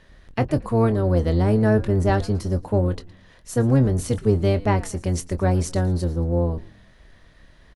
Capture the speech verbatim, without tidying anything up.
At the corner where the lane opens out into the court, some women sit with their backs against the grey stones of the wall.